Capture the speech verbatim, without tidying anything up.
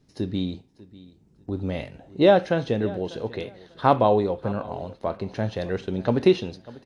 to be with men. Yeah, transgender bullshit. Okay, how about we open our own fucking transgender swimming competitions?